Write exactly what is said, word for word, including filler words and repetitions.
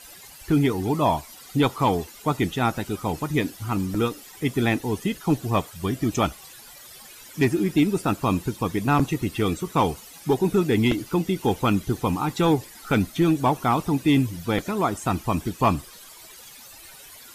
Thương hiệu gỗ đỏ nhập khẩu qua kiểm tra tại cửa khẩu phát hiện hàm lượng ethylene oxide không phù hợp với tiêu chuẩn. Để giữ uy tín của sản phẩm thực phẩm Việt Nam trên thị trường xuất khẩu, Bộ Công Thương đề nghị Công ty Cổ phần Thực phẩm Á Châu khẩn trương báo cáo thông tin về các loại sản phẩm thực phẩm